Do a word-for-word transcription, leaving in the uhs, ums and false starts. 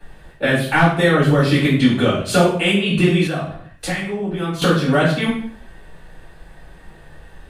as out there as where she can do good. So Amy divvies up. Tango will be on search and rescue.